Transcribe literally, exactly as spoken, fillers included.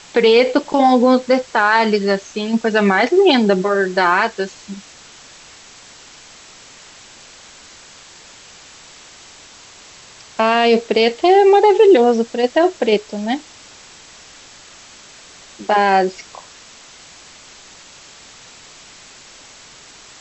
preto com alguns detalhes, assim, coisa mais linda, bordado, assim. Ai, o preto é maravilhoso, o preto é o preto, né? Básico.